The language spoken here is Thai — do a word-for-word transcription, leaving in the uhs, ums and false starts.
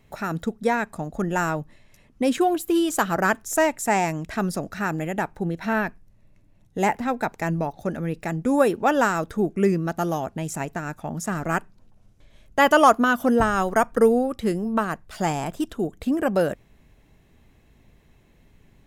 ความทุกข์ยากของคนลาวในช่วงที่สหรัฐแทรกแซงทำสงครามในระดับภูมิภาคและเท่ากับการบอกคนอเมริกันด้วยว่าลาวถูกลืมมาตลอดในสายตาของสหรัฐแต่ตลอดมาคนลาวรับรู้ถึงบาดแผลที่ถูกทิ้งระเบิด